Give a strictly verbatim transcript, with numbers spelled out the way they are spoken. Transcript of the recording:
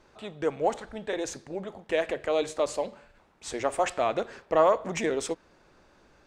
que demonstra que o interesse público quer que aquela licitação seja afastada para o dinheiro ser